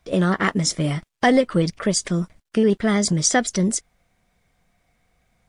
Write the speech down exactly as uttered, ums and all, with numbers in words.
in our atmosphere, a liquid crystal, gooey plasma substance.